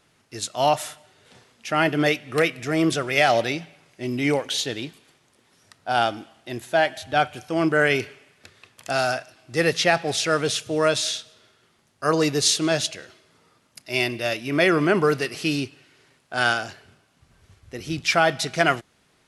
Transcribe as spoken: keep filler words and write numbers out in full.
is off trying to make great dreams a reality in New York City. Um, in fact, Doctor Thornberry uh, did a chapel service for us early this semester. And uh, you may remember that he, uh, that he tried to kind of